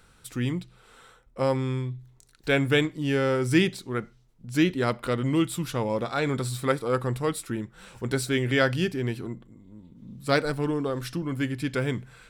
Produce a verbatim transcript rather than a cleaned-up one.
streamt. Ähm, denn wenn ihr seht, oder seht, ihr habt gerade null Zuschauer oder ein und das ist vielleicht euer Kontrollstream und deswegen reagiert ihr nicht und seid einfach nur in eurem Stuhl und vegetiert dahin,